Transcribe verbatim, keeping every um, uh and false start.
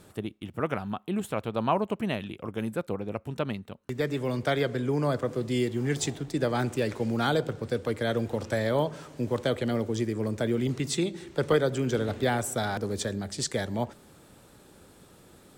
il programma illustrato da Mauro Topinelli, organizzatore dell'appuntamento. L'idea di Volontari a Belluno è proprio di riunirci tutti davanti al comunale per poter poi creare un corteo, un corteo chiamiamolo così dei volontari olimpici, per poi raggiungere la piazza dove c'è il maxi schermo.